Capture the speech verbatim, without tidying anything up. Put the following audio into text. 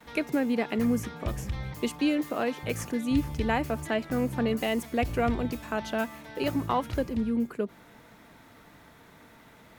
gibt's mal wieder eine Musikbox. Wir spielen für euch exklusiv die Live-Aufzeichnungen von den Bands Black Drum und Departure bei ihrem Auftritt im Jugendclub